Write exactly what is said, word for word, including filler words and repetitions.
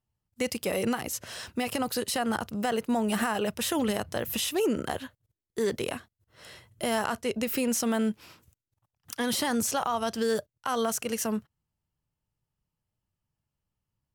Det tycker jag är nice. Men jag kan också känna att väldigt många härliga personligheter försvinner i det. Eh, att det, det finns som en, en känsla av att vi alla ska liksom